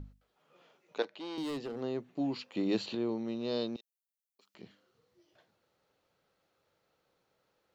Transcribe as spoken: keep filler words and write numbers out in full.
Какие ядерные пушки, если у меня нет?